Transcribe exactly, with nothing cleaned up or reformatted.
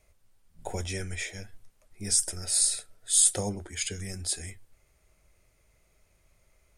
Kładziemy się. Jest nas sto lub jeszcze więcej.